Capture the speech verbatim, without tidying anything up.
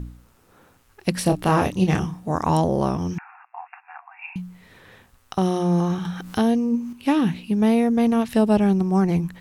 Except that, you know, we're all alone. Ultimately. Uh, and yeah, you may or may not feel better in the morning.